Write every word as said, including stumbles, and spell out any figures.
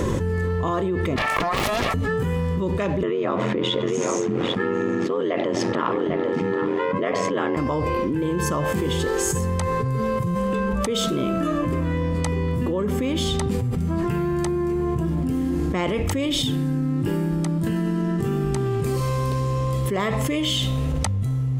or you can vocabulary of fishes. So let us start. Let us start. Let's learn about names of fishes. Fish name: goldfish, parrotfish, flatfish,